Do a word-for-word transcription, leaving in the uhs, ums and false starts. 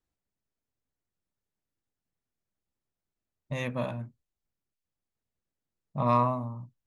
ايه بقى؟ اه.